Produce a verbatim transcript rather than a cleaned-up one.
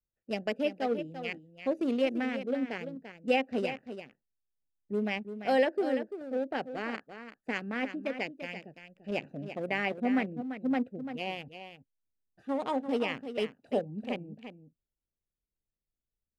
อย่างประเทศเกาหลีเนี้ยเขาซีเรียสมากเรื่องการแยกขยะรู้ไหมเออแล้วคือเขาแบบว่าสามารถที่จะจัดการกับขยะของเขาได้เพราะมันเพราะมันถูกแยกเขาเอาขยะไปถมแผ่น